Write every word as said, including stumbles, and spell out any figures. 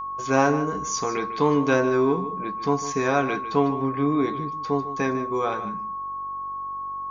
zan sont le tondano, le tonsea, le tombulu et le tontemboan.